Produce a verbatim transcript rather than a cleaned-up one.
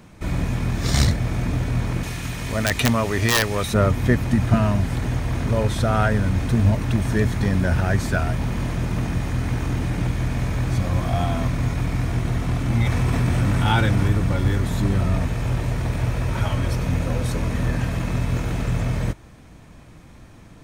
When I came over here, it was a fifty pound low side and two fifty in the high side. So uh, I'm adding little by little, see uh, how this thing goes over here.